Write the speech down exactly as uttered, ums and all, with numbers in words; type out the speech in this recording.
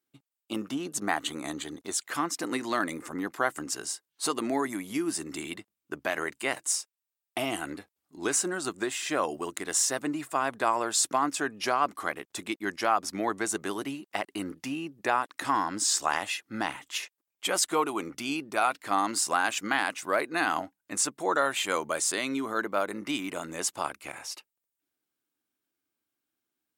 Indeed's matching engine is constantly learning from your preferences, so the more you use Indeed, the better it gets. And listeners of this show will get a seventy-five dollars sponsored job credit to get your jobs more visibility at Indeed.com slash match. Just go to Indeed.com slash match right now and support our show by saying you heard about Indeed on this podcast.